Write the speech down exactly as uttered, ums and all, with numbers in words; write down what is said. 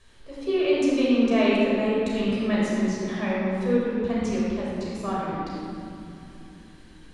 The few intervening days that lay between commencement and home were filled with plenty of pleasant excitement.